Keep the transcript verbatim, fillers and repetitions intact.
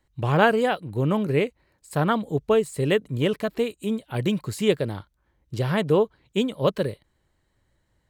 ᱵᱷᱟᱲᱟ ᱨᱮᱭᱟᱜ ᱜᱚᱱᱚᱝ ᱨᱮ ᱥᱟᱱᱟᱢ ᱩᱯᱟᱹᱭ ᱥᱮᱞᱮᱫ ᱧᱮᱞ ᱠᱟᱛᱮ ᱤᱧ ᱟᱹᱰᱤᱧ ᱠᱩᱥᱤ ᱟᱠᱟᱱᱟ, ᱡᱟᱦᱟᱸᱭ ᱫᱚ ᱤᱧ ᱚᱛᱨᱮ